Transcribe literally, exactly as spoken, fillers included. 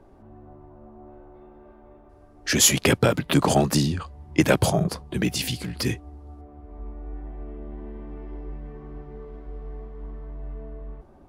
Je suis capable de grandir et d'apprendre de mes difficultés.